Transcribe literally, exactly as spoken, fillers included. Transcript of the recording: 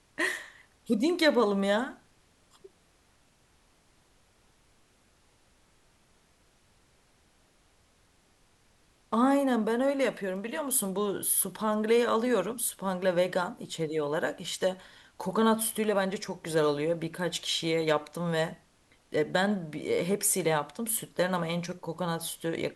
Puding yapalım ya. Aynen ben öyle yapıyorum biliyor musun? Bu supangleyi alıyorum. Supangle vegan içeriği olarak. İşte kokonat sütüyle bence çok güzel oluyor. Birkaç kişiye yaptım ve e, ben bi- hepsiyle yaptım sütlerin ama en çok kokonat sütü